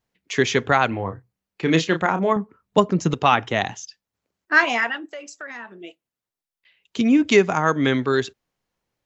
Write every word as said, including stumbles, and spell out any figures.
Tricia Proudmoore. Commissioner Proudmoore, welcome to the podcast. Hi, Adam. Thanks for having me. Can you give our members